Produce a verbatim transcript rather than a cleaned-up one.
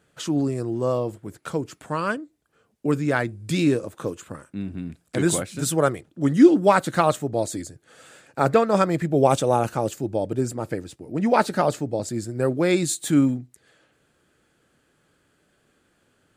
actually in love with Coach Prime or the idea of Coach Prime? Mm-hmm. Good and this, question. This is what I mean. When you watch a college football season, I don't know how many people watch a lot of college football, but it is my favorite sport. When you watch a college football season, there are ways to